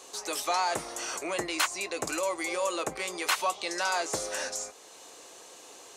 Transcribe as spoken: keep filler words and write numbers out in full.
divide when they see the glory all up in your fucking eyes.